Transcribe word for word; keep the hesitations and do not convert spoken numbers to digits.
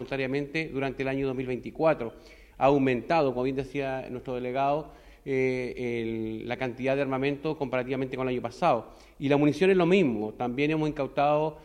voluntariamente durante el año dos mil veinticuatro. Ha aumentado, como bien decía nuestro delegado, eh, el, la cantidad de armamento comparativamente con el año pasado. Y la munición es lo mismo, también hemos incautado